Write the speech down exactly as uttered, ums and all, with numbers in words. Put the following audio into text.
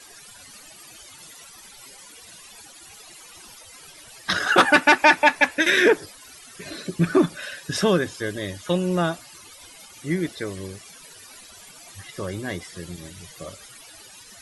そうですよね。そんな悠長の人はいないですよね。やっぱ